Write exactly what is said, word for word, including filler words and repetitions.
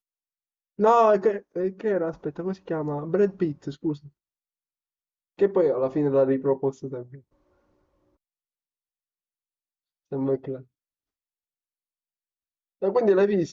No, è che, è che era, aspetta, come si chiama? Brad Pitt, scusa. Che poi alla fine l'ha riproposto sempre. Sam McLaren. Ma quindi l'hai visto?